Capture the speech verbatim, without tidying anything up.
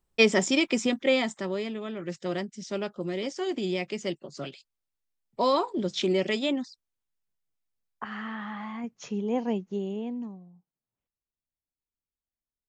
Es así de que siempre hasta voy luego a los restaurantes solo a comer eso, diría que es el pozole, o los chiles rellenos. Ah, chile relleno.